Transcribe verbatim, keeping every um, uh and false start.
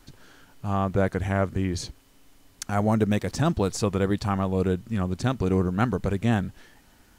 uh, that could have these. I wanted to make a template so that every time I loaded, you know, the template, it would remember. But again,